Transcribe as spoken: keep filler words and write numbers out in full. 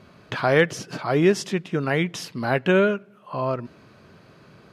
At highest, highest it unites matter or